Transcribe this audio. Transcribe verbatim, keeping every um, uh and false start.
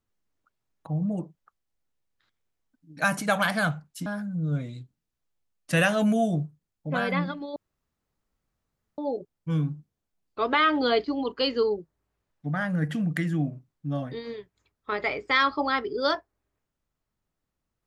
Có một, à chị đọc lại xem nào. Chị ba người, trời đang âm mưu, có ba. Trời đang âm u, Ừ, có ba người chung một cây dù. có ba người chung một cây dù rồi. Ừ. Hỏi tại sao không ai bị ướt?